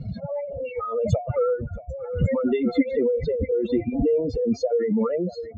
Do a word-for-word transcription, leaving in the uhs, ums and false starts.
Um, it's offered Monday, Tuesday, Wednesday, and Thursday evenings and Saturday mornings.